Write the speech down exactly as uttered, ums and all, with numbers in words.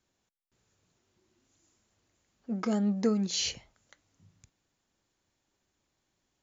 гандонище